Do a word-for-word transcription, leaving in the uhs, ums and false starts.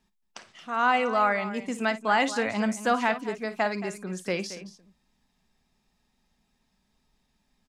Hi, Lauren. It is my pleasure, and I'm so happy that we're having this conversation.